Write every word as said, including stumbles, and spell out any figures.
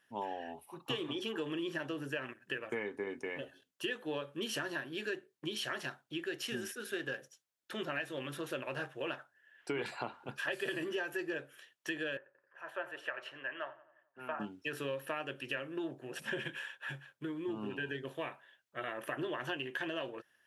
哦，电影明星给我们的印象都是这样的，对吧？对对对。结果你想想一个，你想想一个七十四岁的，嗯、通常来说我们说是老太婆了，对啊，还跟人家这个这个，他算是小情人了，发、嗯、就说发的比较露骨的露露骨的这个话，嗯、呃，反正网上你看得到我